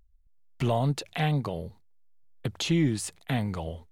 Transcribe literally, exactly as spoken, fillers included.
blunt angle, obtuse angle.